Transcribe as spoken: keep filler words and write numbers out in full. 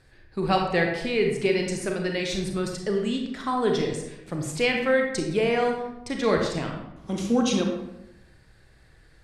who helped their kids get into some of the nation's most elite colleges, from Stanford to Yale to Georgetown. Unfortunately,